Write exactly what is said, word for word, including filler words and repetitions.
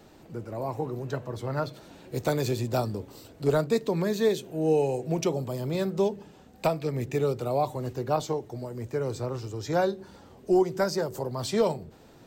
de trabajo que muchas personas están necesitando. Durante estos meses hubo mucho acompañamiento, tanto del Ministerio de Trabajo en este caso, como del Ministerio de Desarrollo Social. Hubo instancias de formación